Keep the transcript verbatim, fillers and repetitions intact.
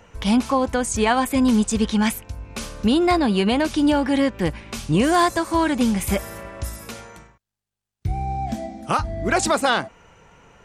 健康と幸せに導きます。みんなの夢の企業グループ、ニューアートホールディングス。あ、浦島さん、